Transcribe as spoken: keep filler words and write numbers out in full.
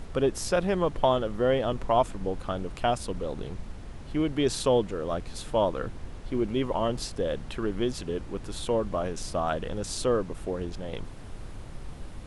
but it set him upon a very unprofitable kind of castle building. He would be a soldier like his father. He would leave Arnstead to revisit it with the sword by his side and a sir before his name.